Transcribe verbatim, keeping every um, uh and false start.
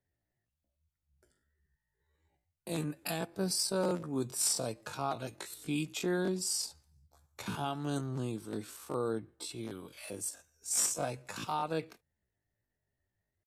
An episode with psychotic features, commonly referred to as psychotic